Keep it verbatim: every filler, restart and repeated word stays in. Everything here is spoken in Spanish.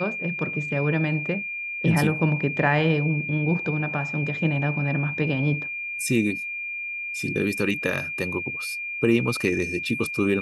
es porque seguramente es algo Encima. como que trae un, un gusto, una pasión que ha generado cuando era más pequeñito. Sí, sí, lo he visto ahorita. Tengo como primos que desde chicos tuvieron